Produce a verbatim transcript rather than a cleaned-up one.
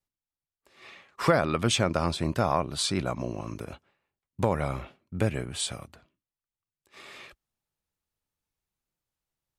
Själv kände han sig inte alls illamående, bara berusad.